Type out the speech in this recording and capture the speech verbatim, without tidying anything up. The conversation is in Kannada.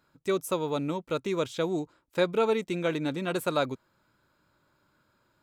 ನೃತ್ಯೋತ್ಸವವನ್ನು ಪ್ರತಿ ವರ್ಷವೂ ಫೆಬ್ರವರಿ ತಿಂಗಳಿನಲ್ಲಿ ನಡೆಸಲಾಗುತ್ತದೆ.